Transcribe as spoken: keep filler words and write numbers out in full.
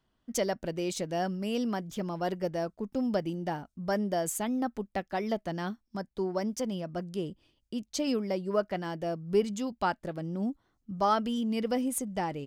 ಹಿಮಾಚಲ ಪ್ರದೇಶದ ಮೇಲ್ಮಧ್ಯಮ ವರ್ಗದ ಕುಟುಂಬದಿಂದ ಬಂದ ಸಣ್ಣಪುಟ್ಟ ಕಳ್ಳತನ ಮತ್ತು ವಂಚನೆಯ ಬಗ್ಗೆ ಇಚ್ಛೆಯುಳ್ಳ ಯುವಕನಾದ ಬಿರ್ಜು ಪಾತ್ರವನ್ನು ಬಾಬಿ ನಿರ್ವಹಿಸಿದ್ದಾರೆ.